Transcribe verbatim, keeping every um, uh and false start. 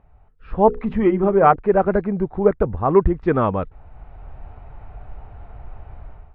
সবকিছু এইভাবে আটকে রাখাটা কিন্তু খুব একটা ভালো ঠেকছে না আমার।